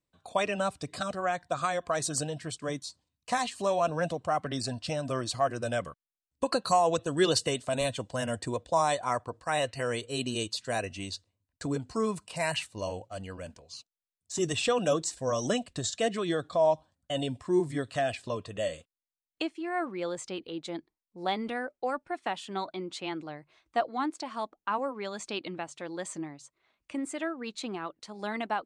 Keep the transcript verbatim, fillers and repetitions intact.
quite enough to counteract the higher prices and interest rates, cash flow on rental properties in Chandler is harder than ever. Book a call with the Real Estate Financial Planner to apply our proprietary eighty-eight strategies to improve cash flow on your rentals. See the show notes for a link to schedule your call and improve your cash flow today. If you're a real estate agent, lender, or professional in Chandler that wants to help our real estate investor listeners, consider reaching out to learn about